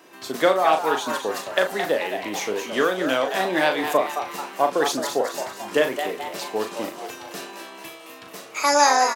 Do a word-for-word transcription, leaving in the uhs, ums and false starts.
So go to Operation Sports every day to be sure that you're in the know and you're having fun. Operation Sports, dedicated to sports games. Hello.